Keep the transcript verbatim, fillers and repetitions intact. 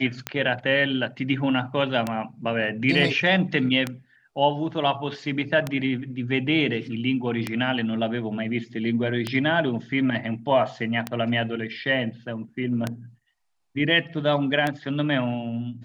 Scheratella, ti dico una cosa, ma vabbè, di Dimmi. recente mi è, ho avuto la possibilità di, di vedere in lingua originale, non l'avevo mai visto in lingua originale, un film che un po' ha segnato la mia adolescenza, un film diretto da un gran, secondo me, un